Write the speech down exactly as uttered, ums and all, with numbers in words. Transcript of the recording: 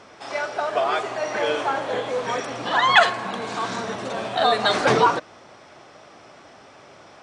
Ele não pegou.